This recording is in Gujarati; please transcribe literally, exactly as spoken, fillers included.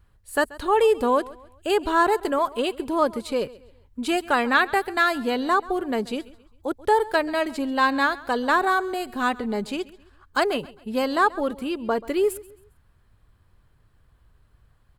સથોડ્ડી ધોધ એ ભારતનો એક ધોધ છે જે કર્ણાટકના યેલ્લાપુર નજીક, ઉત્તર કન્નડ જિલ્લાના કલ્લારામને ઘાટ નજીક અને યેલ્લાપુરથી બત્રીસ